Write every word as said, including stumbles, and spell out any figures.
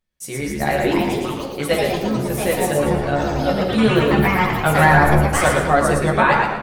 Serious diabetes is that it loses a sense of, of, of feeling around certain parts of your body.